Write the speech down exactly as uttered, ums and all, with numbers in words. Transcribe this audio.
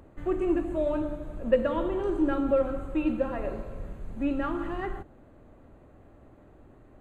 putting the phone, the Domino's number on speed dial. We now had